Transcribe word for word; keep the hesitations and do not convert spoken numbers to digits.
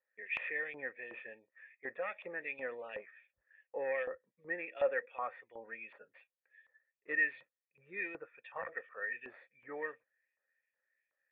you're sharing your vision, you're documenting your life, or many other possible reasons. It is you, the photographer. It is your